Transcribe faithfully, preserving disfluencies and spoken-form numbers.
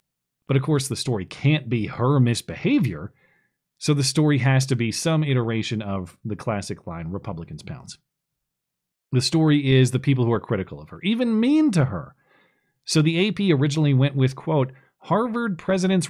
But of course, the story can't be her misbehavior, so the story has to be some iteration of the classic line, Republicans pounce. The story is the people who are critical of her, even mean to her. So the A P originally went with, quote, Harvard president's